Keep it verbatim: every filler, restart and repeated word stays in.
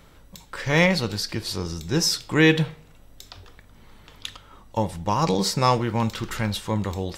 Okay, so this gives us this grid of bottles. Now we want to transform the whole